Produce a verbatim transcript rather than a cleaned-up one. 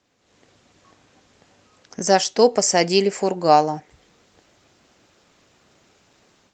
за что посадили фургала